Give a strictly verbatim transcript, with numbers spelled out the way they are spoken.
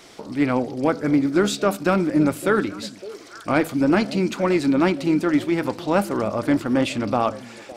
you know, what, I mean, there's stuff done in the thirties, all right? From the nineteen twenties and the nineteen thirties, we have a plethora of information about